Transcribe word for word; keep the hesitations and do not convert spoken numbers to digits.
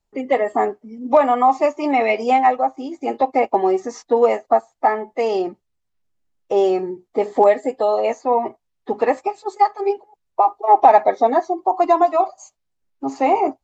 Interesante. Bueno, no sé si me vería en algo así. Siento que, como dices tú, es bastante eh, de fuerza y todo eso. ¿Tú crees que eso sea también un poco para personas un poco ya mayores? No sé.